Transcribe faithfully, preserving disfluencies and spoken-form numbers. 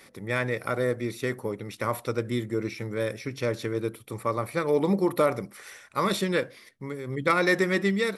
Yani araya bir şey koydum, işte haftada bir görüşüm ve şu çerçevede tutun falan filan, oğlumu kurtardım. Ama şimdi mü- müdahale edemediğim yer